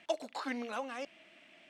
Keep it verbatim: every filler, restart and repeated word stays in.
เอากูคืนมึงแล้วไง